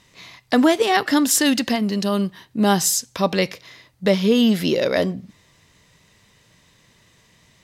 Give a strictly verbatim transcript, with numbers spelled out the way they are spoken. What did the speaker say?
And where the outcome's so dependent on mass public behaviour and